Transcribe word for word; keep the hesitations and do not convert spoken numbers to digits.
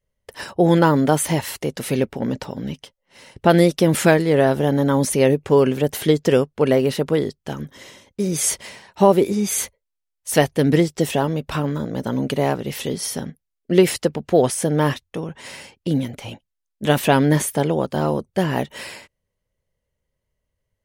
och hon andas häftigt och fyller på med tonic. Paniken sköljer över henne när hon ser hur pulvret flyter upp och lägger sig på ytan. Is, har vi is? Svetten bryter fram i pannan medan hon gräver i frysen. Lyfter på påsen med ärtor. Ingenting. Drar fram nästa låda och där...